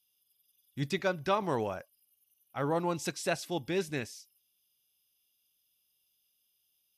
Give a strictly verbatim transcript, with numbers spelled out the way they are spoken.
You think I'm dumb or what? I run one successful business.